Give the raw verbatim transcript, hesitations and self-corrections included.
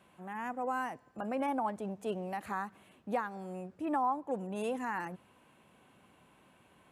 นะเพราะว่ามันไม่แน่นอนจริงๆนะคะอย่างพี่น้องกลุ่มนี้ค่ะ